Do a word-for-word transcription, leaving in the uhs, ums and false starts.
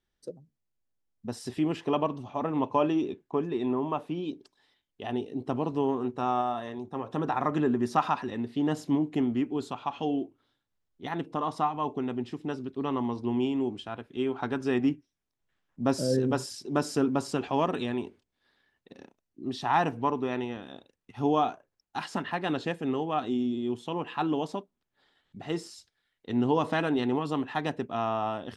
بصراحة. بس في مشكله برضو في حوار المقالي الكل، ان هم في، يعني انت برضو انت، يعني انت معتمد على الراجل اللي بيصحح، لان في ناس ممكن بيبقوا يصححوا يعني بطريقه صعبه، وكنا بنشوف ناس بتقول انا مظلومين ومش عارف ايه وحاجات زي دي. بس ايوه. بس بس بس الحوار يعني مش عارف برضو يعني. هو احسن حاجه انا شايف ان هو يوصلوا لحل وسط، بحيث ان هو فعلا يعني معظم الحاجه تبقى